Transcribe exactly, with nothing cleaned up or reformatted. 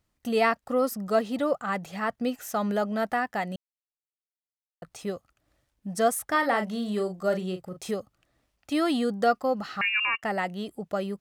क्ल्याक्रोस गहिरो आध्यात्मिक संलग्नताका निम्ति थियो, जसका लागि यो गरिएको थियो, त्यो युद्धको भावनाका लागि उपयुक्त